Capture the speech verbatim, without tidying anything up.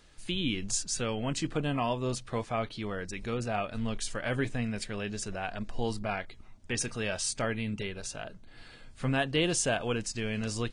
feeds. So once you put in all of those profile keywords, it goes out and looks for everything that's related to that and pulls back basically a starting data set. From that data set, what it's doing is looking